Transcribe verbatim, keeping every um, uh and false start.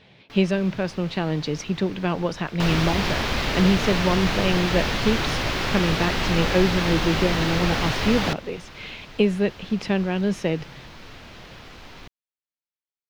his own personal challenges. He talked about what's happening in Malta, and he said one thing that keeps coming back to me over and over again, and I want to ask you about this, is that he turned around and said,